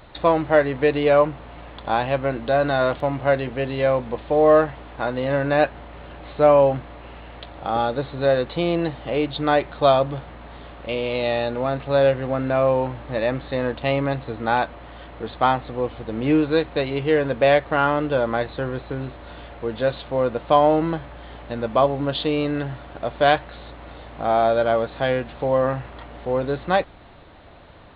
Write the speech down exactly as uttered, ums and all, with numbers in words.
Foam party video. I haven't done a foam party video before on the internet, so uh, this is at a teenage nightclub, and wanted to let everyone know that M C Entertainment is not responsible for the music that you hear in the background. Uh, my services were just for the foam and the bubble machine effects uh, that I was hired for for this night.